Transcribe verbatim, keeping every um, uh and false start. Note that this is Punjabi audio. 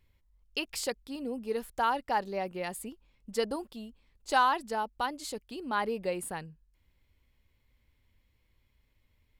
ਇੱਕ ਸ਼ੱਕੀ ਨੂੰ ਗ੍ਰਿਫਤਾਰ ਕਰ ਲਿਆ ਗਿਆ ਸੀ, ਜਦੋਂ ਕਿ ਚਾਰ ਜਾਂ ਪੰਜ ਸ਼ੱਕੀ ਮਾਰੇ ਗਏ ਸਨ।